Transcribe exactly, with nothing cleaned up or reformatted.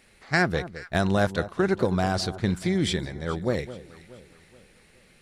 havoc and left a critical mass of confusion in their wake.